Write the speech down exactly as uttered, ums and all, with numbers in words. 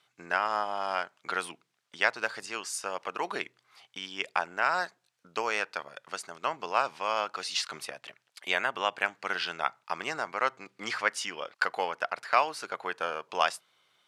на грозу. Я туда ходил с подругой, и она до этого в основном была в классическом театре. И она была прям поражена. А мне, наоборот, не хватило какого-то артхауса, какой-то пласт.